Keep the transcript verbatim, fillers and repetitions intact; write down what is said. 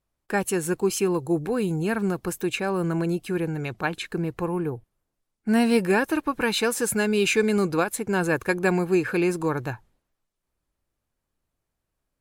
Катя закусила губу и нервно постучала на маникюренными пальчиками по рулю. Навигатор попрощался с нами еще минут двадцать назад, когда мы выехали из города.